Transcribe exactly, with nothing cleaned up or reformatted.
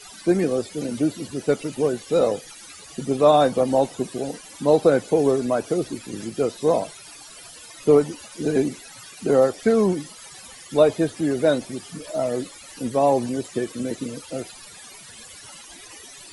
stimulus that induces the tetraploid cell to divide by multiple multipolar mitosis, as we just saw. So it, they, there are two life history events which are involved in this case in making us